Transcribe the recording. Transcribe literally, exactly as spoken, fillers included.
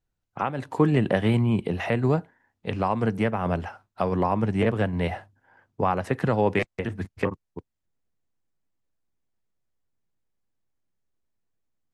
عمل كل الأغاني الحلوة اللي عمرو دياب عملها أو اللي عمرو دياب غناها. وعلى فكرة هو بيعترف بكده.